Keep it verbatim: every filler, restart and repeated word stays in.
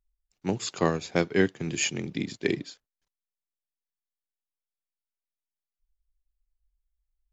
Most cars have air conditioning these days.